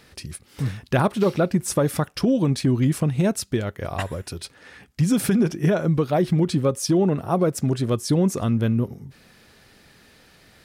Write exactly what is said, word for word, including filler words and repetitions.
Da habt ihr doch glatt die Zwei-Faktoren-Theorie von Herzberg erarbeitet. Diese findet er im Bereich Motivation und Arbeitsmotivationsanwendung